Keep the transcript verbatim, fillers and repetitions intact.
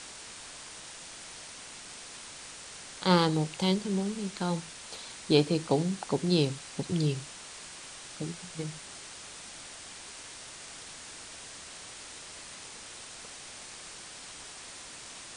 À, một tháng thêm bốn ngày công. Vậy thì cũng cũng nhiều, cũng nhiều, cũng nhiều.